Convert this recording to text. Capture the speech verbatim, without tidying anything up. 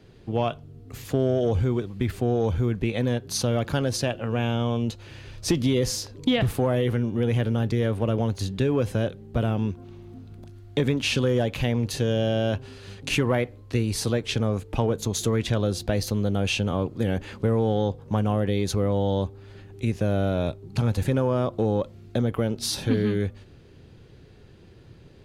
what for or who it would be for or who would be in it. So I kind of sat around, said yes yeah. before I even really had an idea of what I wanted to do with it. But um, eventually I came to curate the selection of poets or storytellers based on the notion of, you know, we're all minorities, we're all either tangata whenua or immigrants who... Mm-hmm.